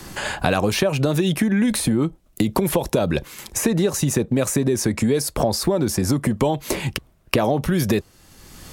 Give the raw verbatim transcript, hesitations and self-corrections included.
à la recherche d'un véhicule luxueux et confortable. C'est dire si cette Mercedes E Q S prend soin de ses occupants, car en plus d'être